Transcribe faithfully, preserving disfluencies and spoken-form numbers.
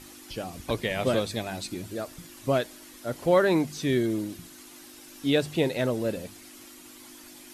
job. Okay, that's but, what I was going to ask you. Yep. But according to E S P N Analytics,